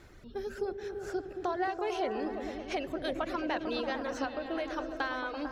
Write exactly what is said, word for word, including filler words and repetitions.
คือคือตอนแรกก็เห็นเห็นคนอื่นเขาทำแบบนี้กันนะคะก็เลยทำตาม